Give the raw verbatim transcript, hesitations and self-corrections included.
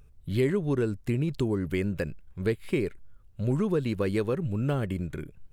எழுவுறல் திணிதோள் வேந்தன் வெஃறேர் முழுவலி வயவர் முன்னா டின்று